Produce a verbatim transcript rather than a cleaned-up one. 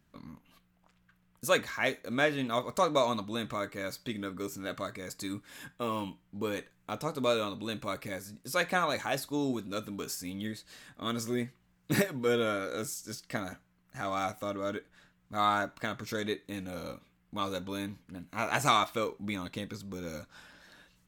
Um, it's like high. Imagine I'll, I'll talk about it on the Blend podcast. Speaking of, goes into that podcast too. Um, but I talked about it on the Blend podcast. It's like kind of like high school with nothing but seniors, honestly. But uh, that's just kind of how I thought about it. How I kind of portrayed it in uh when I was at Blend. And I, that's how I felt being on campus. But uh,